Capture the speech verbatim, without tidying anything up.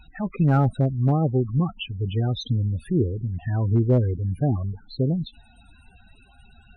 How King Arthur marvelled much of the jousting in the field, and how he rode and found Sir Launcelot.